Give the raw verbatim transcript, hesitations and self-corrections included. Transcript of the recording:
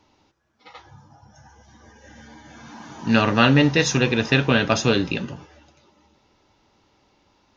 Normalmente suele crecer con el paso del tiempo.